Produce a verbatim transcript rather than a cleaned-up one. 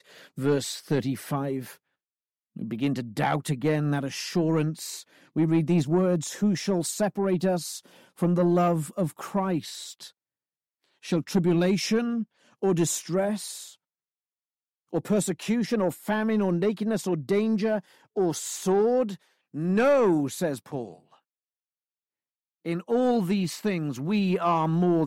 Verse thirty-five. We begin to doubt again that assurance. We read these words, "Who shall separate us from the love of Christ? Shall tribulation or distress, or persecution or famine or nakedness or danger or sword? No," says Paul. "In all these things we are more